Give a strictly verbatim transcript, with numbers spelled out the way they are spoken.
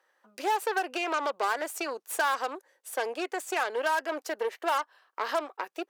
अभ्यासवर्गे मम बालस्य उत्साहं, सङ्गीतस्य अनुरागं च दृष्ट्वा अहम् अति